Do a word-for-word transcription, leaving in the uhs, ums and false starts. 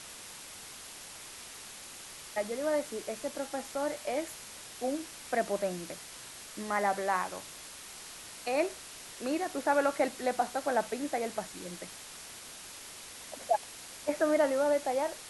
Yo le iba a decir, ese profesor es un prepotente, mal hablado. Él, mira, tú sabes lo que él- le pasó con la pinza y el paciente. O sea, eso, mira, lo iba a detallar